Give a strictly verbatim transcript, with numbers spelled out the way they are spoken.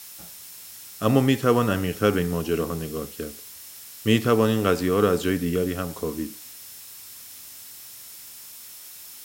اما می توان عمیق‌تر به این ماجراها نگاه کرد. می توان این قضیه ها را از جای دیگری هم کاوید.